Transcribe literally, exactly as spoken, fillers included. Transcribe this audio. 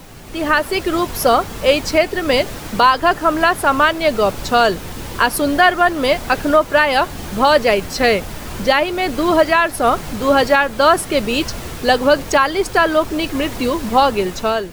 ऐतिहासिक रूपसँ एहि क्षेत्रमे बाघक हमला सामान्य गप छल आ सुन्दरबनमे अखनो प्रायः भऽ जाइत छै, जाहिमे दू हजार सँ दू हजार दस के बीच लगभग चालीसटा लोकनिक मृत्यु भऽ गेल छल।